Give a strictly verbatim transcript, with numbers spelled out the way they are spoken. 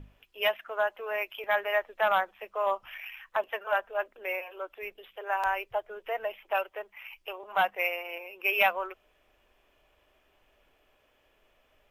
iazko datuekin alderatuta antzeko antzeko datuak lotu dituztela aipatu dute, nahiz eta aurten egun bat gehiago